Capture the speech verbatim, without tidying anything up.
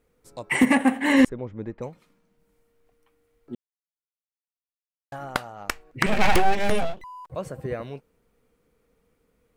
Hop. C'est bon, je me détends. Ah. Oh, ça fait un monde.